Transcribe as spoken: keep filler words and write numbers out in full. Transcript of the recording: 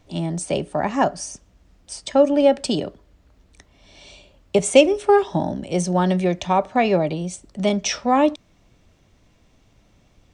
and save for a house. It's totally up to you. If saving for a home is one of your top priorities, then try